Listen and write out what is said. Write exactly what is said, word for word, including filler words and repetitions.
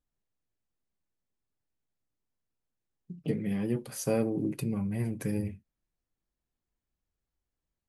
Que me haya pasado últimamente.